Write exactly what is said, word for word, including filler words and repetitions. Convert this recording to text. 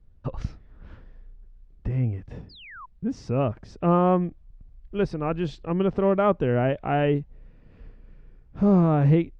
Oh. Dang it. This sucks. Um, listen, I'll just, I'm going to throw it out there. I, I, oh, I hate,